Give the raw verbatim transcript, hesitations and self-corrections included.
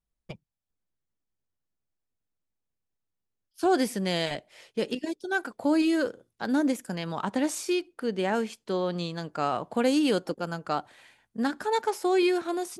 そうですね。いや、意外となんかこういう、あ、なんですかね、もう新しく出会う人になんか、これいいよとか、なんか、なかなかそういう話